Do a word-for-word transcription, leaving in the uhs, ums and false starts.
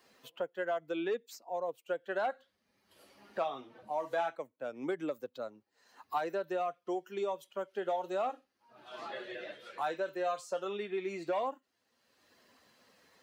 obstructed at the lips or obstructed at tongue or back of tongue, middle of the tongue. Either they are totally obstructed or they are, either they are suddenly released or